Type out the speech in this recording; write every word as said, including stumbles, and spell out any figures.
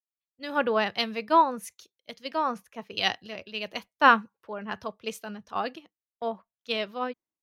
Nu har då en vegansk ett veganskt café le legat etta på den här topplistan ett tag och, eh, vad